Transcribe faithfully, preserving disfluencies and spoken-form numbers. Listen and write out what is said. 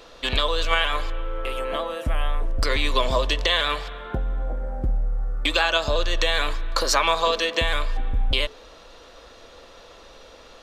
You know it's round, yeah, you know it's round. Girl, you gon' hold it down. You gotta hold it down, cause I'ma hold it down, yeah.